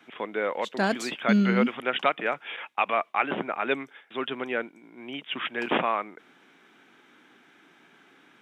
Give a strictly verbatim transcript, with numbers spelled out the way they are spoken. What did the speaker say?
von der Ordnungswidrigkeitenbehörde von der Stadt, ja. Aber alles in allem sollte man ja nie zu schnell fahren.